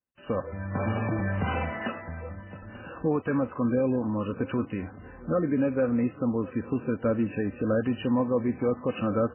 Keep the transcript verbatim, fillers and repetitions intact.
U tematskom delu možete čuti: da li bi nedavni istanbulski susret Tadića i Silajdžića mogao biti odskočna daska